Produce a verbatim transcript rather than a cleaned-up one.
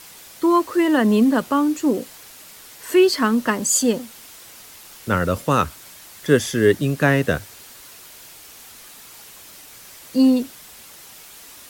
多亏了您的帮助，非常感谢。哪儿的话，这是应该的。一，